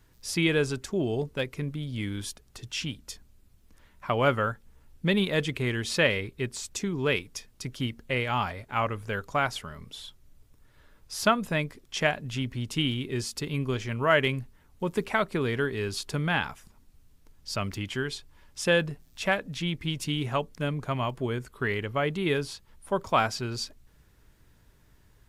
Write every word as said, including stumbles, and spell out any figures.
see it as a tool that can be used to cheat. However, many educators say it's too late to keep A I out of their classrooms. Some think ChatGPT is to English and writing what the calculator is to math. Some teachers said ChatGPT helped them come up with creative ideas for classes.